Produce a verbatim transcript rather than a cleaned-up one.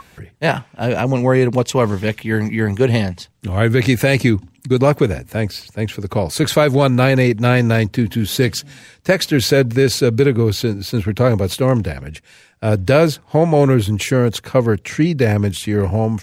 Yeah, I, I wouldn't worry whatsoever, Vic. You're you're in good hands. All right, Vicki, thank you. Good luck with that. Thanks. Thanks for the call. six five one, nine eight nine, nine two two six. Texter said this a bit ago, since, since we're talking about storm damage. Uh, does homeowners insurance cover tree damage to your home